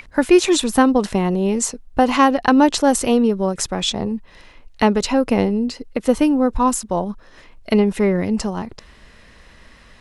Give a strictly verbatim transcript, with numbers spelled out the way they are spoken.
Her features resembled Fanny's, but had a much less amiable expression, and betokened, if the thing were possible, an inferior intellect.